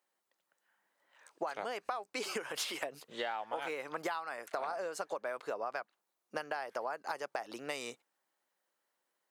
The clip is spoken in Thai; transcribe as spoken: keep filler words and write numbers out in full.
หวานเมื่อยเป้าปี้เหรอเทียนยาวมากโอเคมันยาวหน่อยแต่ว่าเออสะกดไปเผื่อว่าแบบนั่นได้แต่ว่าอาจจะแปะลิงก์ใน